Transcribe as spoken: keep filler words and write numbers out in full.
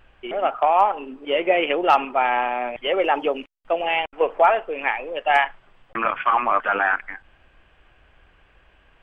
Rất là khó, dễ gây hiểu lầm và dễ bị lạm dụng. Công an vượt quá cái quyền hạn của người ta. Em là Phong ở Đà Lạt.